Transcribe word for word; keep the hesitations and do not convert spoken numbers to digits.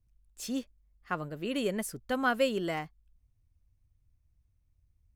ச்சீ, அவங்க வீடு என்ன சுத்தமாவே இல்ல.